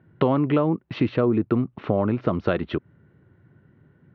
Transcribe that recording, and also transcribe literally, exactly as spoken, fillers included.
തോൻഗ്ലൗൻ ഷിഷൗലിത്തും ഫോണിൽ സംസാരിച്ചു.